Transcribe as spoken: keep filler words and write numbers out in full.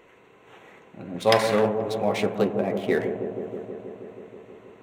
And there's also this washer plate back here.